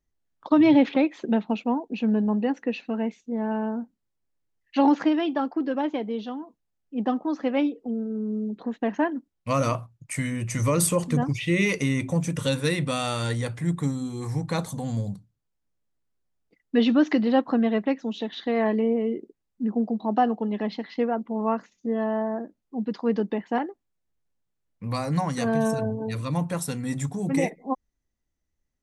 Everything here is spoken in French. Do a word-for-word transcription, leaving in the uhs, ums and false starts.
premier réflexe, bah franchement, je me demande bien ce que je ferais si... euh, Genre, on se réveille d'un coup, de base, il y a des gens, et d'un coup, on se réveille, on trouve personne, Voilà, tu, tu vas le soir c'est te ça? coucher et quand tu te réveilles, bah, il n'y a plus que vous quatre dans le monde. Mais je suppose que déjà, premier réflexe, on chercherait à aller, vu qu'on comprend pas, donc on irait chercher bah, pour voir si euh, on peut trouver d'autres personnes. Bah non, il n'y a personne. Il y a Euh, vraiment personne. Mais du coup, ok. Mais, ouais.